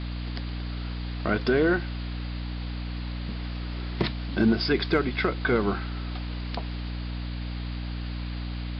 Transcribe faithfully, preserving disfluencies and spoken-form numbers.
right there, and the six thirty truck cover.